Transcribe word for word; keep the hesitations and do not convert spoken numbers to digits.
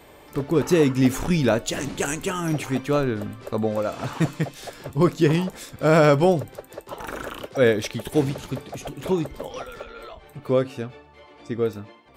Donc quoi, tu sais, avec les fruits là, tiens, tiens, tiens, tu fais, tu vois, le... enfin bon, voilà. Ok, euh, bon. Ouais, je clique trop vite, je clique trop vite. Oh là là là là. Quoi, c'est quoi ça?